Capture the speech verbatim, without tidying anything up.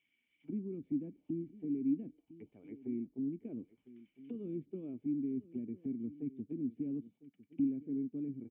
rigurosidad y celeridad, establece el comunicado. Todo esto a fin de esclarecer los hechos denunciados y las eventuales